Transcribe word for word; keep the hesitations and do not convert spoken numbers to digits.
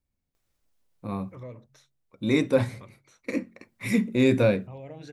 اه. غلط. ليه طيب؟ غلط. ايه طيب؟ هو رمز